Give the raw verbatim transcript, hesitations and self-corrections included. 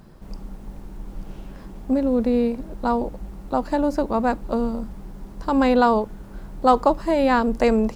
ไม่รู้ดิเราเราแค่รู้สึกว่าแบบเออทำไมเราเราก็พยายามเต็ม